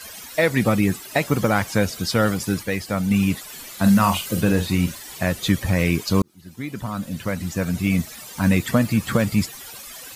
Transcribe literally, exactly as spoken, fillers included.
everybody has equitable access to services based on need and not ability uh, to pay. So it was agreed upon in twenty seventeen, and a twenty twenty